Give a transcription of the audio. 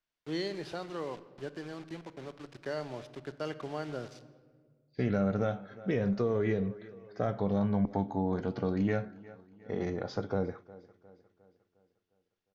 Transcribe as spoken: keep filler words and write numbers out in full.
Bien, Isandro, ya tenía un tiempo que no platicábamos. ¿Tú qué tal? ¿Cómo andas? Sí, la verdad. Bien, todo bien. Estaba acordando un poco el otro día eh, acerca del